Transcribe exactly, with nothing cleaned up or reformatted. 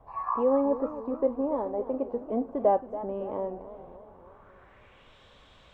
dealing with the stupid hand. I think it just insta-depths me, and